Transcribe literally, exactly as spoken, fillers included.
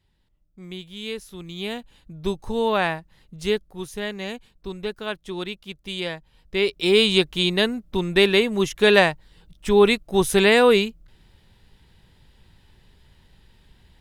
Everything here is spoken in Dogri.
मिगी एह् सुनियै दुख होआ ऐ जे कुसै ने तुं'दे घर चोरी कीती ऐ ते एह् यकीनन तुं'दे लेई मुश्कल ऐ। चोरी कुसलै होई?